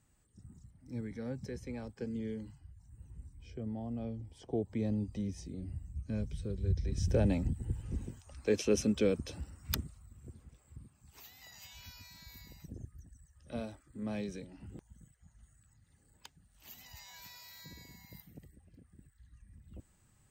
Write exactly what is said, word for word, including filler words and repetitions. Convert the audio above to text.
Here we go, testing out the new Shimano Scorpion D C. Absolutely stunning. Let's listen to it. Amazing.